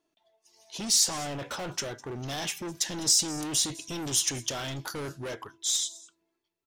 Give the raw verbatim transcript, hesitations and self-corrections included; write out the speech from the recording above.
He signed a contract with Nashville, Tennessee music industry giant Current Records.